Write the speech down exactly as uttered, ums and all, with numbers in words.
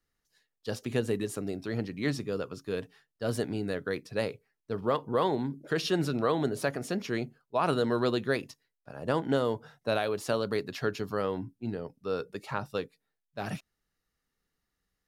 Just because they did something three hundred years ago that was good doesn't mean they're great today. The Ro- Rome, Christians in Rome in the second century, a lot of them are really great. But I don't know that I would celebrate the Church of Rome, you know, the, the Catholic Vatican